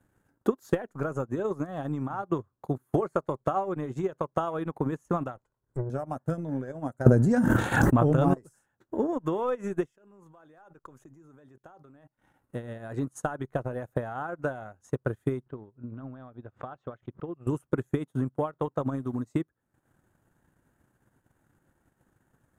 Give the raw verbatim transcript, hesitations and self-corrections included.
Tudo certo, graças a Deus, né? Animado, com força total, energia total aí no começo desse mandato. Já matando um leão a cada dia? Matando um, dois e deixando uns baleados, como se diz o velho ditado, né? É, a gente sabe que a tarefa é árdua, ser prefeito não é uma vida fácil, eu acho que todos os prefeitos, não importa o tamanho do município,